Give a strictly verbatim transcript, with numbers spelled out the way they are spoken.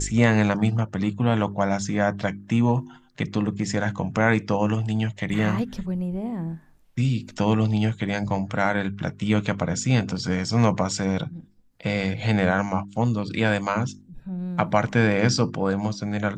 aparecían en la misma película, lo cual hacía atractivo que tú lo quisieras comprar y todos los niños querían, Ay, qué buena idea. sí, todos los niños querían comprar el platillo que aparecía, entonces eso nos va a hacer eh, generar más fondos y además, Ujú. aparte de eso, podemos tener